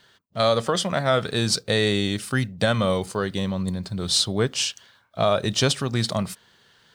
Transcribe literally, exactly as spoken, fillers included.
Uh, the first one I have is a free demo for a game on the Nintendo Switch. Uh, it just released on